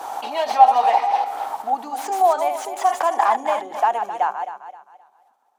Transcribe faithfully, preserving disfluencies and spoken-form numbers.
김현 씨와 선배 모두 승무원의 침착한 안내를 따릅니다.